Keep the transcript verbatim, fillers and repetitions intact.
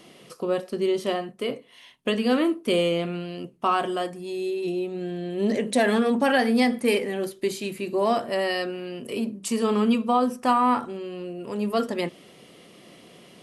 scoperto di recente. Praticamente mh, parla di, mh, cioè non, non parla di niente nello specifico, ehm, e ci sono ogni volta, mh, ogni volta viene